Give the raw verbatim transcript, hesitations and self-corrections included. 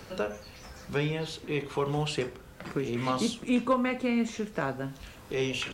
Vem esse, que forma um cepo. E, e como é que é enxertada? É enxertada.